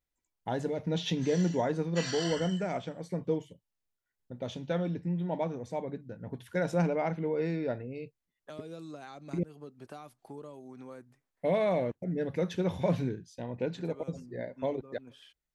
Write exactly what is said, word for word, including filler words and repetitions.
عايزه بقى تنشن جامد، وعايزه تضرب بقوه جامده عشان اصلا توصل. انت عشان تعمل الاثنين دول مع بعض تبقى صعبه جدا. انا كنت فاكرها سهله بقى، عارف اللي هو ايه يعني ايه. اه يلا يا عم هنخبط بتاع في كورة ونودي. اه لا، هي ما طلعتش كده خالص يعني، ما طلعتش كده بتبقى خالص يعني، خالص الموضوع يعني. مش